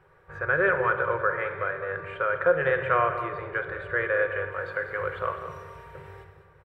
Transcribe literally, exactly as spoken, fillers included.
And I didn't want it to overhang by an inch, so I cut an inch off using just a straight edge and my circular saw.